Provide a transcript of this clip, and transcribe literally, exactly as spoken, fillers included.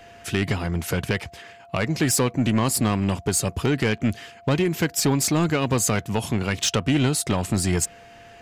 Pflegeheimen fällt weg. Eigentlich sollten die Maßnahmen noch bis April gelten. Weil die Infektionslage aber seit Wochen recht stabil ist, laufen sie jetzt